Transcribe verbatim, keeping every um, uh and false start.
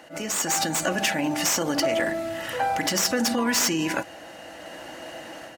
The assistance of a trained facilitator. Participants will receive a